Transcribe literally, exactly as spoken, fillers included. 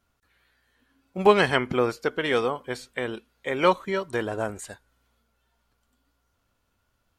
Un buen ejemplo de este período es el "Elogio de la danza".